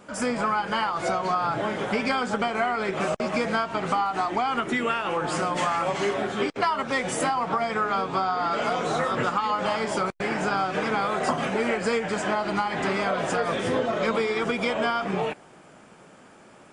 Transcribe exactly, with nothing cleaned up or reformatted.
Season right now, so uh, he goes to bed early because he's getting up at about uh, well in a few hours. So uh, he's not a big celebrator of, uh, of, of the holidays. So he's uh, you know, it's New Year's Eve, just another night to him, and so he'll be he'll be getting up. And